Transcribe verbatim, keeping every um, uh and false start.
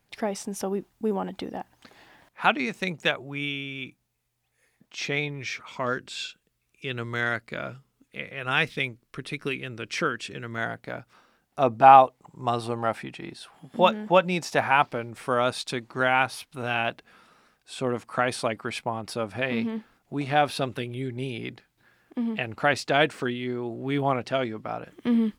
Christ. And so we, we want to do that. How do you think that we change hearts in America, and I think particularly in the church in America, about Muslim refugees? What mm-hmm. what needs to happen for us to grasp that sort of Christ-like response of, hey, mm-hmm. we have something you need, mm-hmm. and Christ died for you. We want to tell you about it. Mm-hmm.